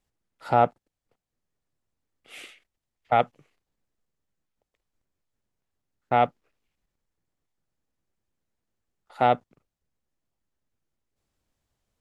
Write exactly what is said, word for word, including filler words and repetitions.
ครับครับครับครับ